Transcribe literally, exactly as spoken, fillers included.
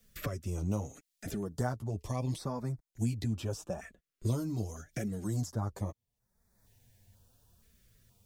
Fight the unknown. And through adaptable problem solving, we do just that. Learn more at marines dot com.